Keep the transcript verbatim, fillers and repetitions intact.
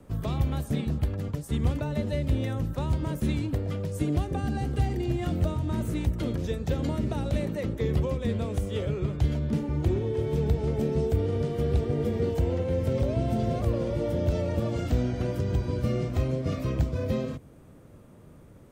Pharmacie, Simone Ballet tenir en pharmacie. Simone Ballet tenir en pharmacie. Tout jeune Simone Ballet que voler dans le ciel.